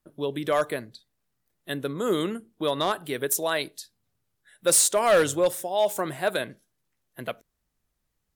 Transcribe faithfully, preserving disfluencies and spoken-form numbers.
will be darkened, and the moon will not give its light. The stars will fall from heaven, and the